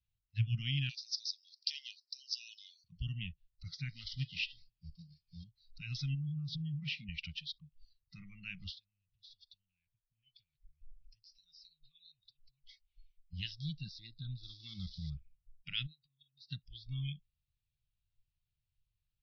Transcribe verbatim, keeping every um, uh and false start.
nebo do jiné rostlinské sady, Kenia, Tanzánie a podobně, tak jste jak na smetišti. No? To je zase mnohonásobně horší než to Česko. Ta Rwanda je prostě, prostě v tom Teď jste asi odhalil to, proč jezdíte světem zrovna na kole. Právě proto, abyste poznal